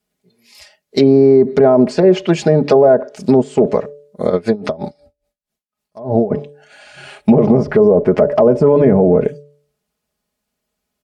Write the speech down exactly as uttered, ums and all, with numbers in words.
І прям цей штучний інтелект, ну супер, він там огонь, можна сказати так, але це вони говорять.